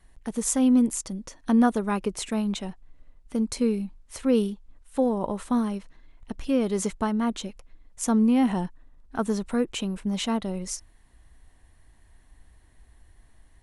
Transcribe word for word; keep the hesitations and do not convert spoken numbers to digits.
At the same instant another ragged stranger, then two, three, four or five, appeared as if by magic, some near her, others approaching from the shadows.